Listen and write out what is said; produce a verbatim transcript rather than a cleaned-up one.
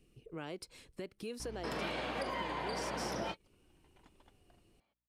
right? That gives an idea of the risks.